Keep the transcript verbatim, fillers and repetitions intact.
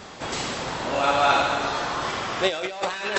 好啊，你有有限啊。